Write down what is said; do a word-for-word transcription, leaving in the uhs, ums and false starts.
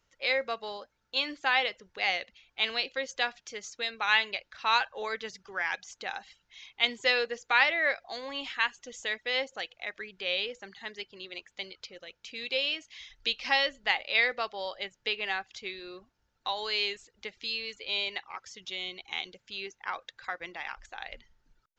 air bubble inside its web and wait for stuff to swim by and get caught or just grab stuff. And so the spider only has to surface like every day. Sometimes it can even extend it to like two days because that air bubble is big enough to always diffuse in oxygen and diffuse out carbon dioxide.